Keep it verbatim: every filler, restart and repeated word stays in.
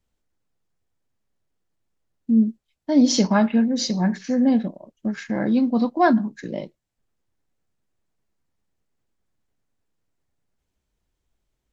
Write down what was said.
嗯，那你喜欢平时喜欢吃那种就是英国的罐头之类的？